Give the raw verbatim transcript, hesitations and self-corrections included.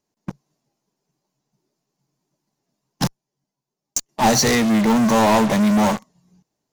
I say we don't go out anymore.